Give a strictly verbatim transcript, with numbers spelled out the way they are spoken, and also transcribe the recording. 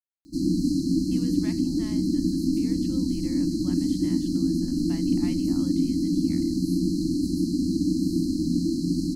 He was recognized as the spiritual leader of Flemish nationalism by the ideology's adherents.